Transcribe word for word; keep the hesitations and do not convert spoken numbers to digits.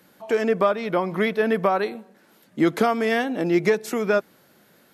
to anybody, you don't greet anybody. You come in and you get through that